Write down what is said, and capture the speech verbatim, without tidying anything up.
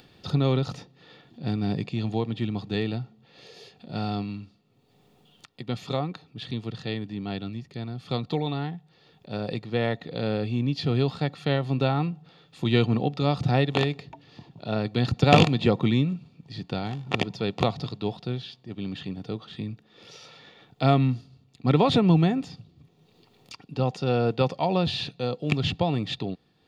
genodigd en uh, ik hier een woord met jullie mag delen. Um, ik ben Frank, misschien voor degenen die mij dan niet kennen. Frank Tollenaar. Uh, ik werk uh, hier niet zo heel gek ver vandaan voor Jeugd met een Opdracht, Heidebeek. Uh, ik ben getrouwd met Jacqueline, die zit daar. We hebben twee prachtige dochters, die hebben jullie misschien net ook gezien. Um, maar er was een moment dat, uh, dat alles uh, onder spanning stond.